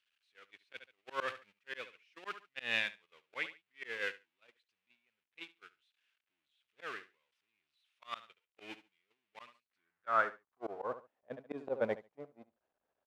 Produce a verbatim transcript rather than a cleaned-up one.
Shall be set to work and trail a short man with a white beard who likes to be in the papers, who's very wealthy, is fond of oatmeal, wants to die poor, and is of an extremely